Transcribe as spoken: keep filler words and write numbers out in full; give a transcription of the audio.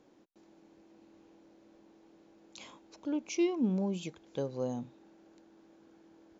включи музик тв